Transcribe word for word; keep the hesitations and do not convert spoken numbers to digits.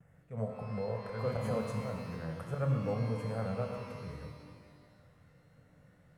먹고 뭐 별걸 다 먹었지만 네. 그 사람이 먹은 것 중에 하나가 토토기예요.